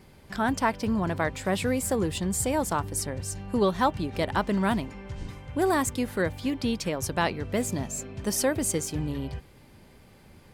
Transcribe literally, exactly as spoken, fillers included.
contacting one of our Treasury Solutions sales officers who will help you get up and running. We'll ask you for a few details about your business, the services you need,